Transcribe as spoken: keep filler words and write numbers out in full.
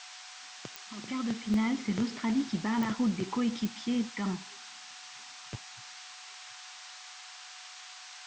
En quart de finale, c'est l'Australie qui barre la route des coéquipiers d'An.